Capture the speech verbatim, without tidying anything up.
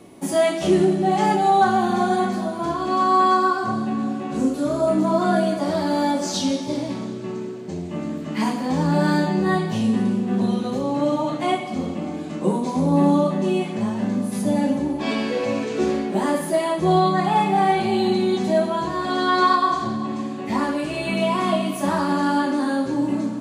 夢の後はふと思い出して儚きものへと思い馳せる風を描いては旅へいざ